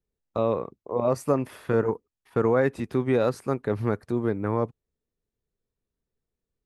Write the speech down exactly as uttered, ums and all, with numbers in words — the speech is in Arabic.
اه، واصلا في رو... في رواية يوتوبيا اصلا كان مكتوب ان هو